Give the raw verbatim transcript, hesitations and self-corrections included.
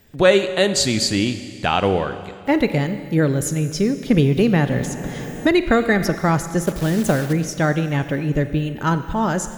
way N C C dot org. And again, you're listening to Community Matters. Many programs across disciplines are restarting after either being on pause